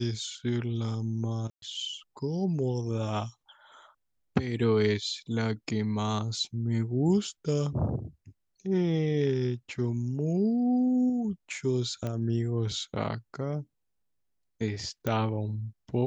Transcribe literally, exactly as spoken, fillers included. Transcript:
Es la más cómoda, pero es la que más me gusta. He hecho muchos amigos acá. Estaba un poco